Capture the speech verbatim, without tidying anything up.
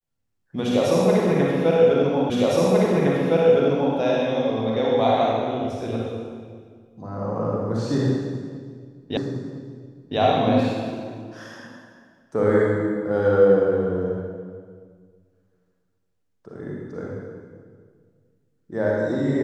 مش اصلا فاكر ان كان في فرق بينهم مش اصلا فاكر ان كان في فرق بينهم وبتاع يعني وانا بجاوب معاك على كل الاسئله. ما مشيها. يا يا عم ماشي. طيب آه... طيب طيب يعني ايه